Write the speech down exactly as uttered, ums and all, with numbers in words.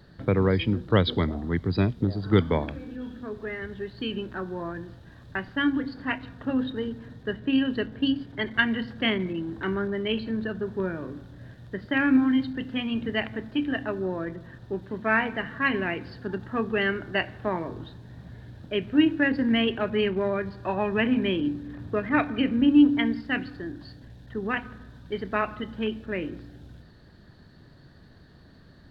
Federation of Press Women, we present Missus Goodbar. Programs receiving awards are some which touch closely the fields of peace and understanding among the nations of the world. The ceremonies pertaining to that particular award will provide the highlights for the program that follows. A brief resume of the awards already made will help give meaning and substance to what is about to take place.